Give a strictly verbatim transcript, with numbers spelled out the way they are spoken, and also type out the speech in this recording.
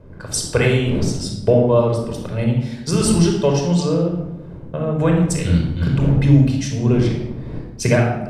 такъв спрей с бомба разпространени, за да служат точно за а, военни цели, mm-hmm. като биологично оръжие. Сега,